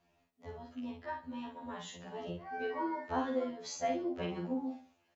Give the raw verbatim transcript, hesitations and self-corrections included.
Да вот мне, как моя мамаша говорит, бегу, падаю, встаю, побегу.